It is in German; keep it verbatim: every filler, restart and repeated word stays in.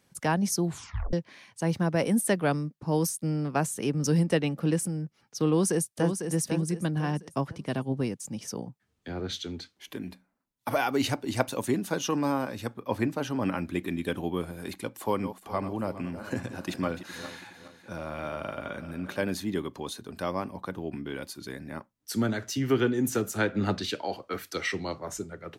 gar nicht so viel, sag ich mal, bei Instagram posten, was eben so hinter den Kulissen so los ist. Das, los ist deswegen das sieht man ist, halt ist, auch die Garderobe jetzt nicht so. Ja, das stimmt. Stimmt. Aber, aber ich habe ich hab's auf jeden Fall schon mal, ich habe auf jeden Fall schon mal einen Anblick in die Garderobe. Ich glaube, vor ein paar Monaten hatte ich mal äh, ein kleines Video gepostet und da waren auch Garderobenbilder zu sehen, ja. Zu meinen aktiveren Insta-Zeiten hatte ich auch öfter schon mal was in der Garderobe.